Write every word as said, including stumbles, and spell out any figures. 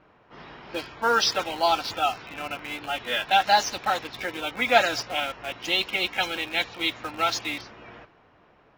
the first of a lot of stuff, you know what I mean? Like, yeah. that that's the part that's tricky. Like, we got a, a, a J K coming in next week from Rusty's.